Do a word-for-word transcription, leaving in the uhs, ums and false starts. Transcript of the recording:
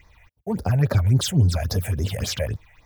und eine Coming-Soon-Seite für dich erstellt.